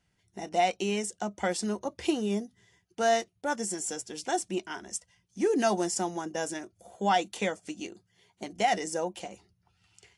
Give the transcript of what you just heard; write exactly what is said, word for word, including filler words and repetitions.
Now, that is a personal opinion, but brothers and sisters, let's be honest. You know when someone doesn't quite care for you, and that is okay.